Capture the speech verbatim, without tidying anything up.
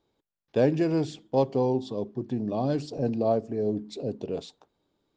Dangerous potholes are putting lives and livelihoods at risk.